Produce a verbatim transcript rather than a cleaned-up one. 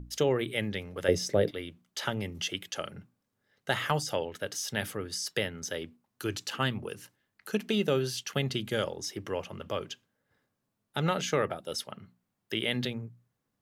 story ending with a slightly tongue-in-cheek tone. The household that Snaefru spends a good time with could be those twenty girls he brought on the boat. I'm not sure about this one. The ending